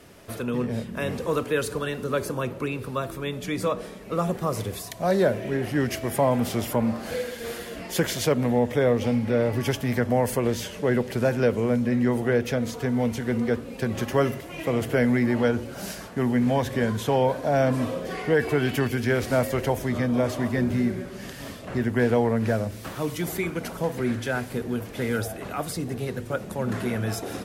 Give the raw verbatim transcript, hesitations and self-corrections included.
Afternoon, yeah. And other players coming in, the likes of Mike Breen come back from injury, so a lot of positives. Ah, yeah, we have huge performances from six or seven of our players, and uh, we just need to get more fellas right up to that level, and then you have a great chance, Tim, once you can get ten to twelve fellas playing really well, you'll win most games. So um, great credit to Jason after a tough weekend last weekend. He He had a great hour on Gala. How do you feel with recovery, Jack, with players? Obviously, the game, the current game is